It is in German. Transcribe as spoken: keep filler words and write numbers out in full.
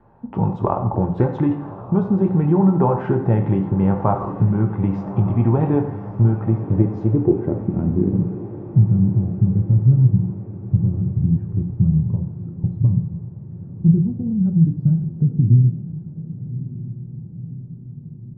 Und zwar grundsätzlich müssen sich Millionen Deutsche täglich mehrfach möglichst individuelle, möglichst witzige Botschaften anhören. Und dann auch noch etwas sagen. Aber wie spricht man Gott aufs Band? Untersuchungen haben gezeigt, dass die wenigsten